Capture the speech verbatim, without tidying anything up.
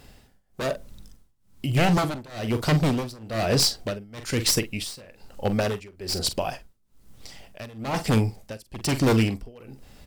But you live and die, your company lives and dies by the metrics that you set or manage your business by. And in marketing, that's particularly important